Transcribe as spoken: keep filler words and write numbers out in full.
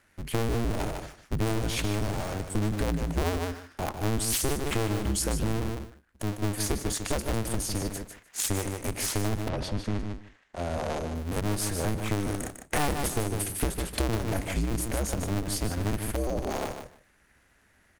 qui ont blanchi alcoolicamente, on sait que tout ça vient, donc c'est que ce qui se passe, c'est excellent pour la santé. Mais bon, c'est vrai que être faire tout le temps dans la cuisine, ça, ça demande aussi un effort